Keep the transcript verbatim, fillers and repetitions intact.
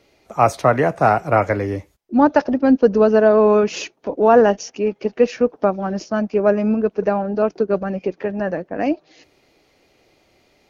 استرالیا ته راغلی؟ ما تقریبا په دوه زره او ولس کې کرکټ شروع په افغانستان کې، ولې موږ په دوامدار توګه باندې کرکټ نه دا کړی.